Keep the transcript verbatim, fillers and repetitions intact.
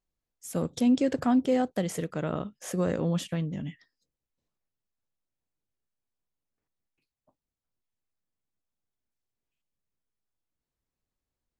そう、研究と関係あったりするから、すごい面白いんだよね。